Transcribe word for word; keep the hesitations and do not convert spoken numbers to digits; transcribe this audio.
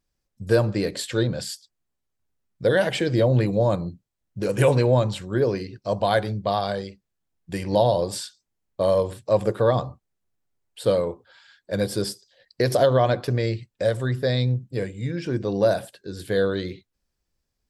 them the extremists, they're actually the only one, the, the only ones really abiding by the laws of of the Quran. So, and it's just, it's ironic to me. Everything, you know, usually the left is very